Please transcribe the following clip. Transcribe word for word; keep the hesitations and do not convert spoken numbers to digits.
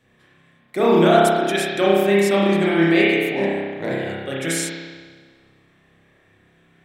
Go nuts, but just don't think somebody's going to remake it for you. Right. Like, just